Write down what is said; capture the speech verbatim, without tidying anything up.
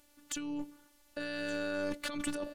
to uh, come to the